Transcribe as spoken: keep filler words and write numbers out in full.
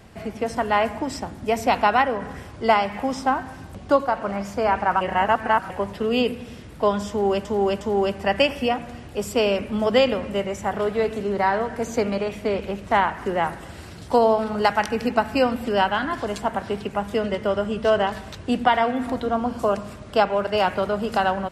Beneficiosas las excusas, ya se acabaron las excusas, toca ponerse a trabajar para construir con su, su, su estrategia ese modelo de desarrollo equilibrado que se merece esta ciudad. Con la participación ciudadana, con esa participación de todos y todas, y para un futuro mejor que aborde a todos y cada uno.